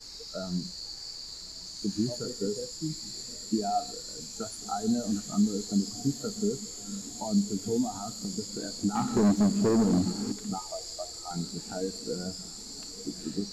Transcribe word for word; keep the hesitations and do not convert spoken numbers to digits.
ähm, Betriebsvertritt. Ja, das eine und das andere ist dann der Betriebsvertritt. Und Symptome hast, dann bist du erst nach den Symptomen nachweisbar krank. Das heißt, äh, du bist